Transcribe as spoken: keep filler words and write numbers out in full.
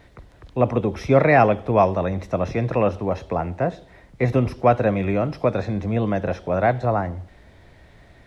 La producció real actual de la instal·lació entre les dues plantes és d'uns quatre milions quatre-cents mil metres quadrats a l'any.